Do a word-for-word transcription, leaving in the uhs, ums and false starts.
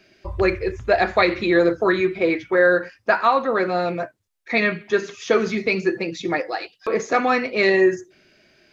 like it's the F Y P or the For You page where the algorithm kind of just shows you things it thinks you might like. If someone is